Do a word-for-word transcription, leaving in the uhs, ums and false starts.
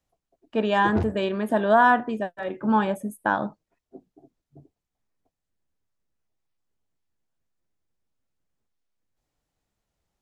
Quería antes de irme saludarte y saber cómo habías estado.